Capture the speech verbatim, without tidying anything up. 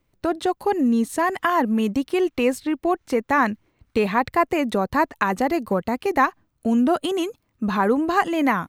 Doctor ᱡᱚᱠᱷᱚᱱ ᱱᱤᱥᱟᱹᱱ ᱟᱨ medical test report ᱪᱮᱛᱟᱱ ᱴᱮᱦᱟᱸᱴ ᱠᱟᱛᱮ ᱡᱚᱛᱷᱟᱛ ᱟᱡᱟᱨᱮ ᱜᱚᱴᱟ ᱠᱮᱫᱟ ᱩᱱᱫᱚ ᱤᱧᱤᱧ ᱵᱷᱟᱹᱲᱩᱢᱵᱷᱟᱜ ᱞᱮᱱᱟ ᱾